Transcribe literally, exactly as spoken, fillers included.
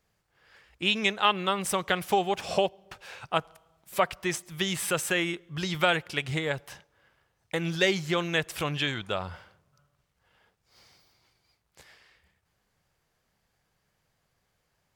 Ingen annan som kan få vårt hopp att faktiskt visa sig bli verklighet än lejonet från Juda.